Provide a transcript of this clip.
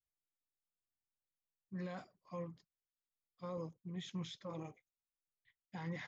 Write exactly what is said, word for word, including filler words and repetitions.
لا برضه غلط، مش مشترك. يعني